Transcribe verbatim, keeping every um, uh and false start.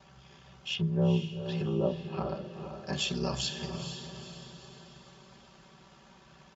She knows he loves her, and she loves him.